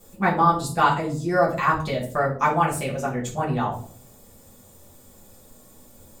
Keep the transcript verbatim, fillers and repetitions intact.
My mom just got a year of Aptiv for, I want to say it was under twenty dollars.